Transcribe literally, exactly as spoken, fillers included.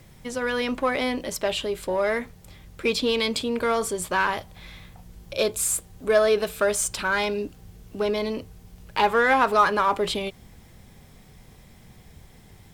These are really important, especially for preteen and teen girls, is that it's really the first time women ever have gotten the opportunity